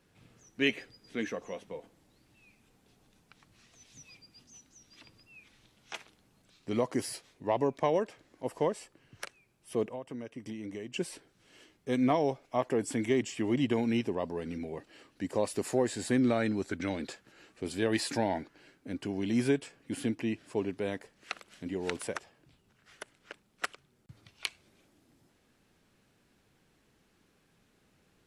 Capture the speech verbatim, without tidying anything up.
big slingshot crossbow. The lock is rubber powered, of course, so it automatically engages. And now, after it's engaged, you really don't need the rubber anymore, because the force is in line with the joint. So it's very strong. And to release it, you simply fold it back and you're all set.